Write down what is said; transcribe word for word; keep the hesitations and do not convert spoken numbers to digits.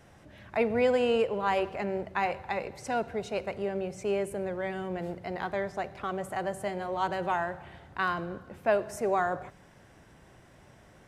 I really like, and I, I so appreciate that U M U C is in the room, and, and others like Thomas Edison, a lot of our um, folks who are